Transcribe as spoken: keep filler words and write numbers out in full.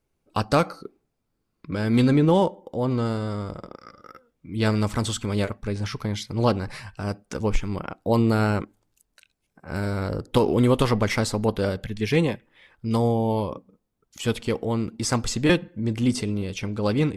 А так, Минамино, он... Я на французский манер произношу, конечно. Ну ладно, в общем, он... То, у него тоже большая свобода передвижения, но все-таки он и сам по себе медлительнее, чем Головин,